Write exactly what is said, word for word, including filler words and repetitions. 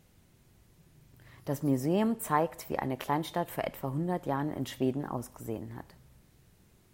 Das Museum zeigt, wie eine Kleinstadt vor etwa hundert Jahren in Schweden ausgesehen hat.